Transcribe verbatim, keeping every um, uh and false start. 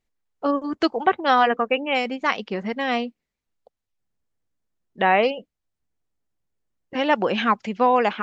Ừ, tôi cũng bất ngờ là có cái nghề đi dạy kiểu thế này. Đấy, thế là buổi học thì vô là